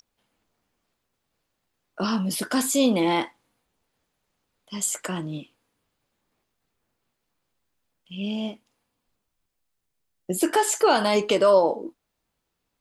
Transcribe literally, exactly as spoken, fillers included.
ああ、難しいね。確かに。えー難しくはないけど、